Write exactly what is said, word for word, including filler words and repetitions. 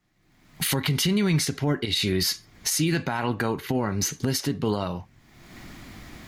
For continuing support issues, see the Battle Goat forums listed below.